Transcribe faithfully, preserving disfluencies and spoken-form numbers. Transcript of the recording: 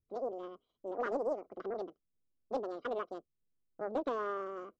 تلاقي الاولى اعدادي دي كنت بحبها جدا جدا يعني لحد دلوقتي يعني. وفضلت